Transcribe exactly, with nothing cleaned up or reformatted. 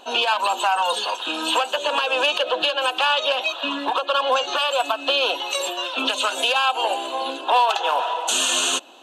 Diablo azaroso. Suéltese más vivir que tú tienes en la calle. Búscate una mujer seria para ti. Que soy el diablo. Coño.